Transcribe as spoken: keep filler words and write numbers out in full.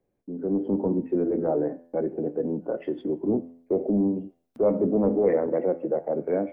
Încă nu sunt condițiile legale care să le permită acest lucru. Oricum, doar de bunăvoie angajații, dacă ar vrea,